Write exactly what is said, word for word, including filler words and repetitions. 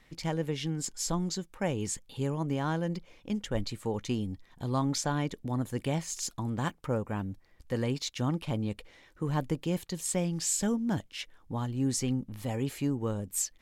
Television's Songs of Praise here on the island in twenty fourteen, alongside one of the guests on that programme, the late John Kenyuk, who had the gift of saying so much while using very few words.